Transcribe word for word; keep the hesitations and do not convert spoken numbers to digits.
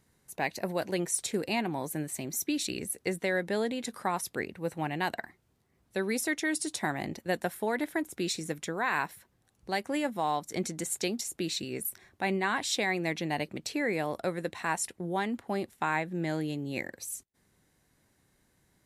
aspect of what links two animals in the same species is their ability to crossbreed with one another. The researchers determined that the four different species of giraffe likely evolved into distinct species by not sharing their genetic material over the past one point five million years.